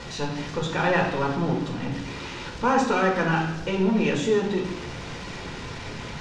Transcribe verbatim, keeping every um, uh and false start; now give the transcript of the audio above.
koska ajat ovat muuttuneet. Paastoaikana ei munia syöty,